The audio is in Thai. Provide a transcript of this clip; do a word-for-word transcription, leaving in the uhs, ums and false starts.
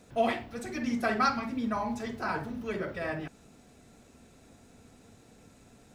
โอ๊ยแล้วฉันก็ดีใจมากมั้งที่มีน้องใช้จ่ายฟุ่มเฟือยแบบแกเนี่ย